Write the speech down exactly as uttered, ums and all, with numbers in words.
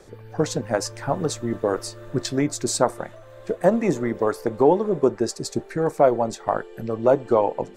a person has countless rebirths, which leads to suffering. To end these rebirths, the goal of a Buddhist is to purify one's heart and to let go of